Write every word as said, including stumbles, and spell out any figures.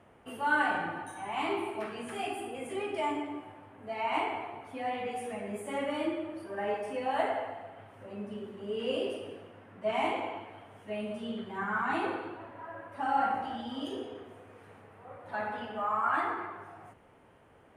forty-five and forty-six is written. Then here it is twenty-seven. So write here twenty-eight, then twenty-nine, thirty, thirty-one,